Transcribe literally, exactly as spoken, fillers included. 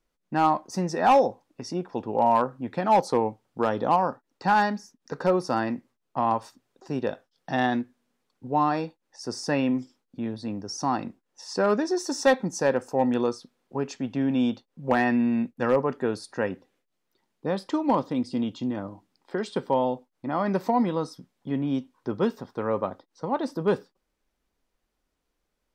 Now, since L is equal to R, you can also write R times the cosine of theta, and Y is the same using the sine. So this is the second set of formulas which we do need when the robot goes straight. There's two more things you need to know. First of all, you know, in the formulas you need the width of the robot. So what is the width?